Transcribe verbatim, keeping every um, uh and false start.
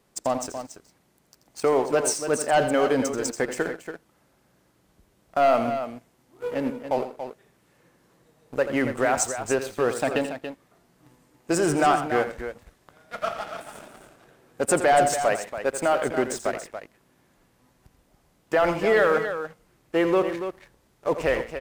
responses. So let's let's add Node into this picture. Um, and I'll, I'll let you grasp this for a second. This is not good. That's a bad spike. That's not a good spike. Down here, they look okay.